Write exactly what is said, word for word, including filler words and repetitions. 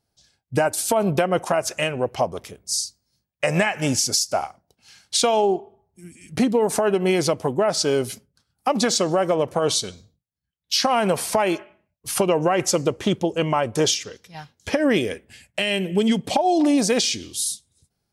that fund Democrats and Republicans. And that needs to stop. So people refer to me as a progressive. I'm just a regular person trying to fight for the rights of the people in my district, yeah. period. And when you poll these issues,